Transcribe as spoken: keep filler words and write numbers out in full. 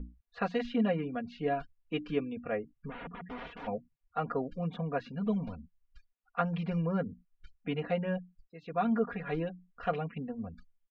सासे सिनायै मानसिया एटिएमनिफ्राय बे समाव आंखौ उनसंगासिनो दंमोन। आं गिदोंमोन, बेनिखायनो जेसेबां गोख्रै हायो खारलांफिनदोंमोन।